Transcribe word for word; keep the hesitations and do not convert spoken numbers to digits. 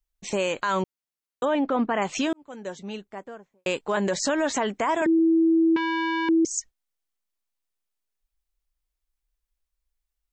aunque o en comparación con dos mil catorce, cuando solo saltaron